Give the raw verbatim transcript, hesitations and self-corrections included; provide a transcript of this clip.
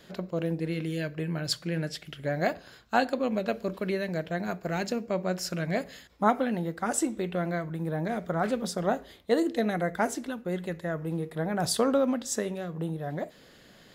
போகிறேன்னு தெரியலையே அப்படின்னு மனசுக்குள்ளே நினச்சிக்கிட்டு இருக்காங்க. அதுக்கப்புறம் பார்த்தா பொற்கொடியை தான் காட்டுறாங்க. அப்போ ராஜப்பா பார்த்து சொல்கிறாங்க, மாப்பிள்ளை நீங்கள் காசிக்கு போயிட்டு வாங்க அப்படிங்கிறாங்க. அப்போ ராஜப்பா சொல்கிறா, எதுக்கிட்ட நான் காசிக்கெலாம் போயிருக்கேன் அப்படின்னு கேட்குறாங்க. நான் சொல்கிறத மட்டும் செய்யுங்க அப்படிங்கிறாங்க.